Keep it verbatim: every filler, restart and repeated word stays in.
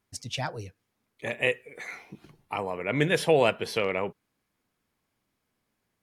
to chat with you. It, I love it. I mean, this whole episode, I hope